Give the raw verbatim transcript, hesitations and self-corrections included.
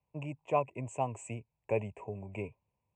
ꯒꯤ ꯆꯥꯛ ꯏꯟꯁꯥꯡꯁꯤ ꯀꯔꯤ ꯊꯣꯡꯉꯨꯒꯦ?